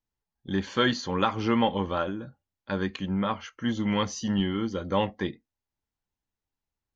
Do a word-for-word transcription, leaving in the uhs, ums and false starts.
Les feuilles sont largement ovales, avec une marge plus ou moins sinueuse à dentée.